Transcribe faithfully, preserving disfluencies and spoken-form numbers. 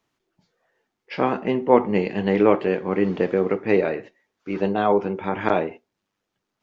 Tra ein bod ni yn aelodau o'r Undeb Ewropeaidd, bydd y nawdd yn parhau.